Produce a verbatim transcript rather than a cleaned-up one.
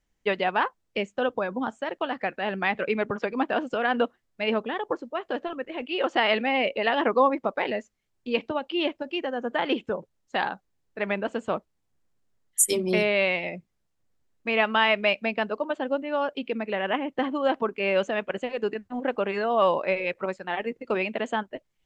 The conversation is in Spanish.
Yo ya va, esto lo podemos hacer con las cartas del maestro. Y el profesor que me estaba asesorando me dijo, claro, por supuesto, esto lo metes aquí. O sea, él me, él agarró como mis papeles. Y esto va aquí, esto aquí, ta, ta, ta, ta, listo. O sea, tremendo asesor. Sí, mi. Eh, Mira, Mae, me, me encantó conversar contigo y que me aclararas estas dudas porque, o sea, me parece que tú tienes un recorrido eh, profesional artístico bien interesante